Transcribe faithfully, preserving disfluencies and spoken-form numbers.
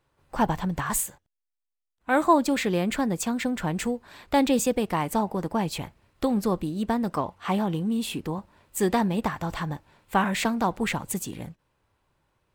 快把他们打死！”而后就是连串的枪声传出，但这些被改造过的怪犬动作比一般的狗还要灵敏许多，子弹没打到他们，反而伤到不少自己人。